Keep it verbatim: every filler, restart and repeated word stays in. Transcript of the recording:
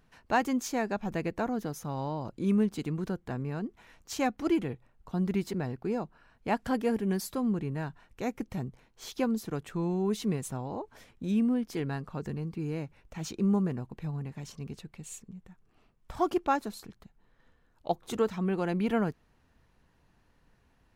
빠진 치아가 바닥에 떨어져서 이물질이 묻었다면 치아 뿌리를 건드리지 말고요. 약하게 흐르는 수돗물이나 깨끗한 식염수로 조심해서 이물질만 걷어낸 뒤에 다시 잇몸에 넣고 병원에 가시는 게 좋겠습니다. 턱이 빠졌을 때 억지로 다물거나 밀어넣지